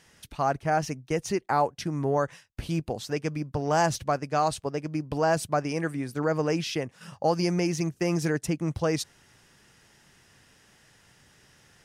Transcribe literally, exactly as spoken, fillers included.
podcast, it gets it out to more people so they could be blessed by the gospel. They could be blessed by the interviews, the revelation, all the amazing things that are taking place.